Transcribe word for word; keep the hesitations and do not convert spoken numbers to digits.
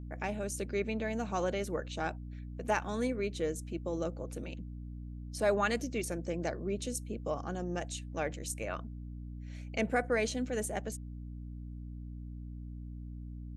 I host a Grieving During the Holidays workshop, but that only reaches people local to me. So I wanted to do something that reaches people on a much larger scale. In preparation for this episode,